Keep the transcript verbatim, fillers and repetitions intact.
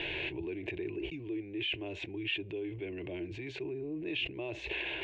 We're learning today L'ilui Nishmas Moshe Dov ben Rabbi Aaron Zisel, L'ilui Nishmas